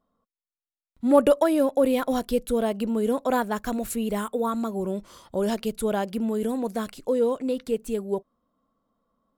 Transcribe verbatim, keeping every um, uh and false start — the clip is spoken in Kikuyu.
Mundu uyu uria uhakitwo rangi muiru urathaka mubira wa maguru. Uri uhakitwo rangi muiru, muthaki uyu ni ikitie guoko